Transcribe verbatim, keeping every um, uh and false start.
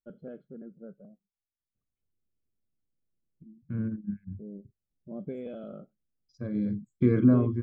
अच्छा एक्सपीरियंस रहता है। हम्म, हम्म, तो वहाँ पे अ, सही है। केरला हो एक गया।